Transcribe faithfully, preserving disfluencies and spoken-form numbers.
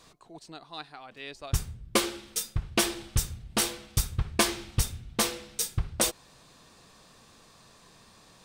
quarter note hi-hat ideas, like